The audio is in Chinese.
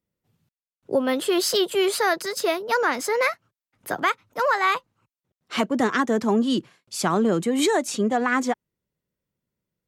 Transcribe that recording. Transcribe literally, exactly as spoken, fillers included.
我们去戏剧社之前要暖身啊！走吧，跟我来。还不等阿德同意，小柳就热情地拉着